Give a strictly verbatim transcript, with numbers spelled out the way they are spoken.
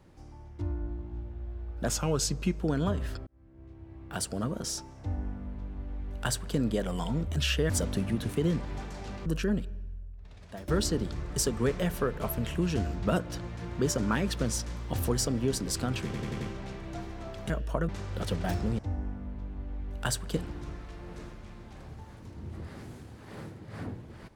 That's how I see people in life, as one of us. As we can get along and share, it's up to you to fit in the journey. Diversity is a great effort of inclusion, but based on my experience of forty some years in this country, they are part of Doctor Back as we can.